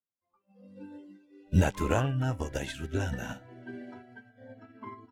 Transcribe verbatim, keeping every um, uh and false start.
Naturalna woda źródlana.